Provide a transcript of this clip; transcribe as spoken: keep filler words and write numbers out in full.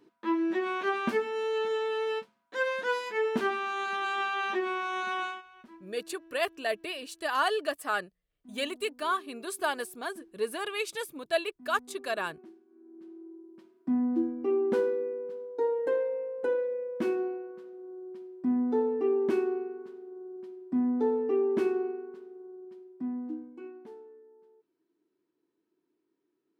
مےٚ چھ پرٛیتھ لٹہ اشتعال گژھان ییٚلہ تہ کانٛہہ ہندوستانس منٛز ریزرویشنس متعلق کتھ چھ کران۔